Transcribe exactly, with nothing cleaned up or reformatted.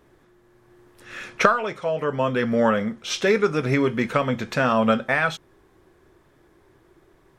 Charlie called her Monday morning, stated that he would be coming to town, and asked